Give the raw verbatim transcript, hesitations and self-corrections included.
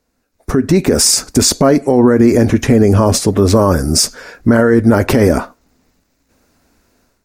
Perdiccas, despite already entertaining hostile designs, married Nicaea.